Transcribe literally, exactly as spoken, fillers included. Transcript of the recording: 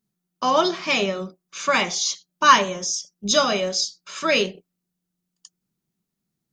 All hail, fresh, pious, joyous, free!